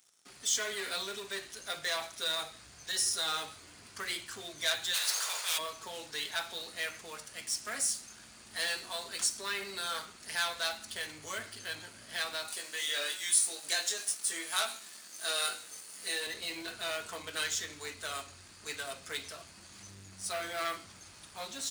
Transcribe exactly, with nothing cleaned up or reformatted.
show you a little bit about uh, this uh, pretty cool gadget called the Apple Airport Express, and I'll explain uh, how that can work and how that can be a useful gadget to have uh, in uh, combination with, uh, with a printer. So um, I'll just